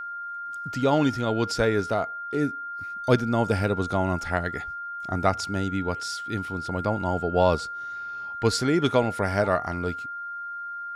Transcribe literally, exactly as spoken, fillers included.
the only thing I would say is that it, I didn't know if the header was going on target, and that's maybe what's influenced them. I don't know if it was, but Saliba's going for a header, and like